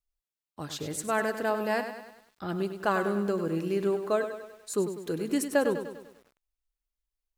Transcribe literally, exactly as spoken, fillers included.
अशेंच वाडत रावल्यार आमी काडून दवरिल्ली रोकड सोंपतली दिसता रूप.